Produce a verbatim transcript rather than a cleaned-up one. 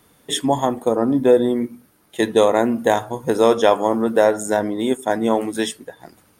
ما همکارانی داریم که دارند ده‌ها هزار جوان را در زمینه فنی آموزش می‌دهند.